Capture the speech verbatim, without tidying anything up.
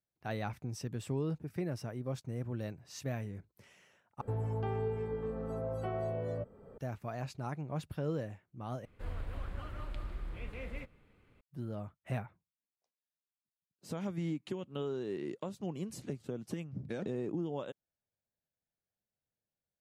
der i aftens episode befinder sig i vores naboland Sverige. Derfor er snakken også præget af meget videre her. Så har vi gjort noget, også nogle intellektuelle ting, ja. øh, udover